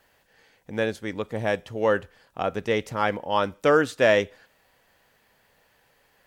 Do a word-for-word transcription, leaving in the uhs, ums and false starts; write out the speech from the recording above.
And then as we look ahead toward uh, the daytime on Thursday,